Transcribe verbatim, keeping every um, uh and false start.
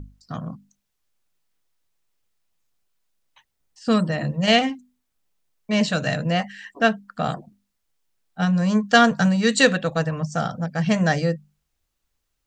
あ、そうだよね。名所だよね。なんか、あの、インターン、あの、YouTube とかでもさ、なんか変な